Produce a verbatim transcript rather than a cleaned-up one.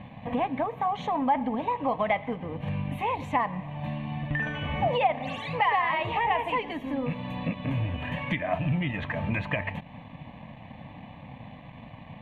Bateak gauza oso on bat duela gogoratu dut. Zer san? Jerry, bai, arrazoi duzu. Tira, mil esker, neskak.